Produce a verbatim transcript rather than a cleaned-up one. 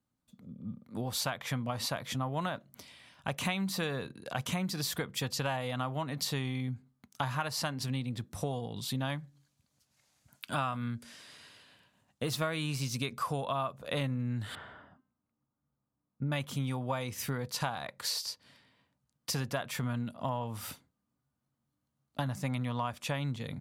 or section by section. I want to. I came to. I came to the scripture today, and I wanted to. I had a sense of needing to pause. You know. Um. It's very easy to get caught up in making your way through a text to the detriment of anything in your life changing.